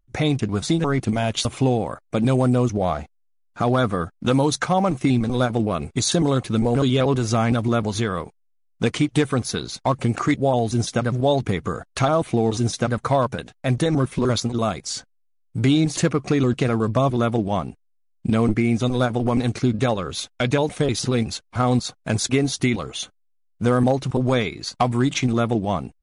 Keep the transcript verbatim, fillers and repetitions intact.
painted with scenery to match the floor, but no one knows why. However, the most common theme in Level one is similar to the mono yellow design of Level zero. The key differences are concrete walls instead of wallpaper, tile floors instead of carpet, and dimmer fluorescent lights. Beans typically lurk at or above Level one. Known beans on Level one include dellers, adult facelings, hounds, and skin stealers. There are multiple ways of reaching Level one.